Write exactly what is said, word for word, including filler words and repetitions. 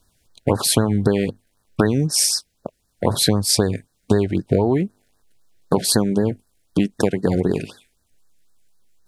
Opción B, Prince. Opción C, David Bowie. Opción D, Peter Gabriel.